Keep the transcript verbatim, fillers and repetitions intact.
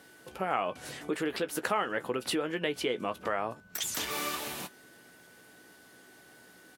per hour, which would eclipse the current record of two hundred eighty-eight miles per hour.